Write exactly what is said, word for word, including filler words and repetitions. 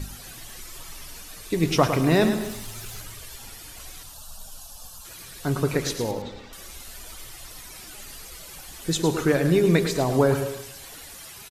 Give your track a name and click export. This will create a new mixdown with